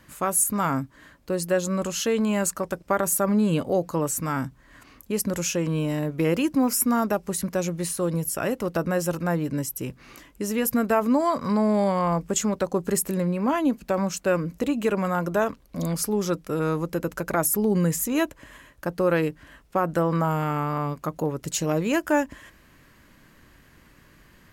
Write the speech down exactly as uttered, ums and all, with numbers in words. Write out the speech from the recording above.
фаз сна. То есть даже нарушение, скажем так, парасомнии около сна. Есть нарушение биоритмов сна, допустим, та же бессонница, а это вот одна из разновидностей. Известно давно, но почему такое пристальное внимание? Потому что триггером иногда служит вот этот как раз лунный свет, который падал на какого-то человека.